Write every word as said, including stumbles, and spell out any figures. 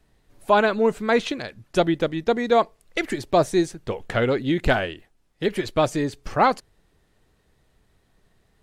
Find out more information at w w w dot ipswich buses dot co dot u k. Ipswich Buses, proud